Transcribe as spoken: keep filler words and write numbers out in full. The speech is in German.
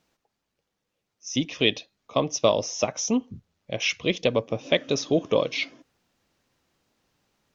Siegfried kommt zwar aus Sachsen, er spricht aber perfektes Hochdeutsch.